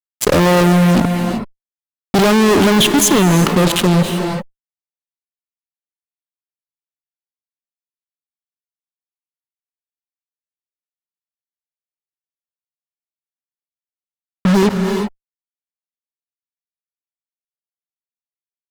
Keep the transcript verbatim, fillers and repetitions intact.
Ähm, wie lange, wie lange spielst du denn Minecraft schon? Mhm.